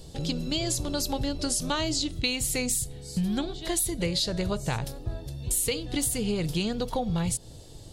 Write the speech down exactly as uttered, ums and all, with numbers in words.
que mesmo nos momentos mais difíceis, nunca se deixa derrotar, sempre se reerguendo com mais